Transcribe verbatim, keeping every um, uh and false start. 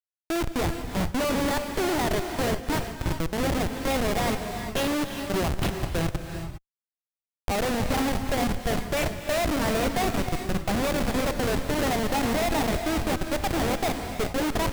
Rusia y Florida una respuesta del gobierno federal en Washington. Ahora iniciamos con José Permanente, nuestros compañeros de la cobertura en el lugar de las noticias. José Permanente se encuentra